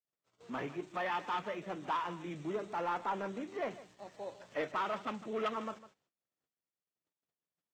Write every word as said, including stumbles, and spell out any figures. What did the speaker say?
Mahigit pa yata sa isang daan libo yung talata ng Biblia. Opo. Eh, para sampu lang ang mat...